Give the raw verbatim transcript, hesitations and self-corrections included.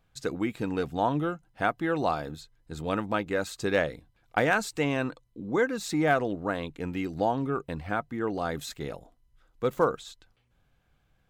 that we can live longer, happier lives is one of my guests today. I asked Dan, where does Seattle rank in the longer and happier lives scale? But first,